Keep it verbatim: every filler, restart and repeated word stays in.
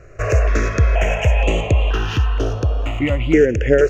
We are here in Paris,